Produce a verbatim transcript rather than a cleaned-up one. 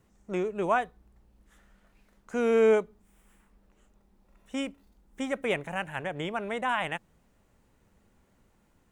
หรือหรือว่าคือพี่พี่จะเปลี่ยนกระทันหันแบบนี้มันไม่ได้นะ